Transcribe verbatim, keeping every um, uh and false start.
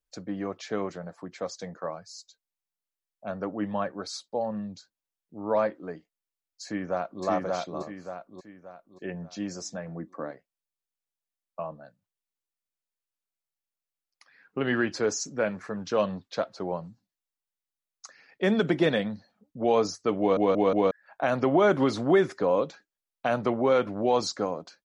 to be your children if we trust in Christ, and that we might respond rightly to that lavish love. To that, to that, in Jesus' name we pray. Amen. Let me read to us then from John chapter one. In the beginning was the Word, and the Word was with God, and the Word was God.